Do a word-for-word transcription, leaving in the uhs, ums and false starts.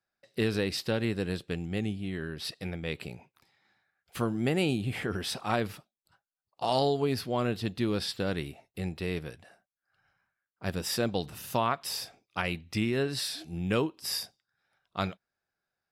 is a study that has been many years in the making. For many years, I've always wanted to do a study in David. I've assembled thoughts, ideas, notes on